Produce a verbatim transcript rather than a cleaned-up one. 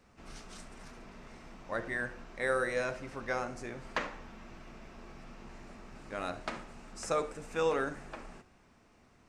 Wipe your area if you've forgotten to. Gonna soak the filter